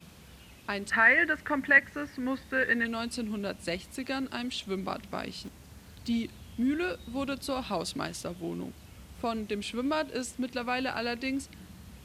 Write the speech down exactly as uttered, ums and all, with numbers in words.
Ein Teil des Komplexes musste in den neunzehnhundertsechzigern einem Schwimmbad weichen. Die Mühle wurde zur Hausmeisterwohnung. Von dem Schwimmbad ist mittlerweile allerdings